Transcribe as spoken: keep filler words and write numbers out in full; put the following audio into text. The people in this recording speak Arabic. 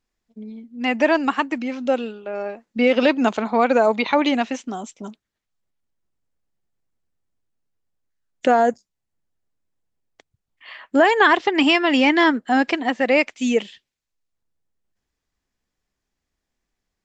يعني نادرا ما حد بيفضل آه، بيغلبنا في الحوار ده او بيحاول ينافسنا اصلا. ف- والله انا عارفة ان هي مليانة اماكن اثرية كتير.